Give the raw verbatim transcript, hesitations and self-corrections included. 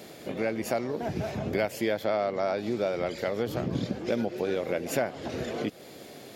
realizarlo. Gracias a la ayuda de la alcaldesa lo hemos podido realizar.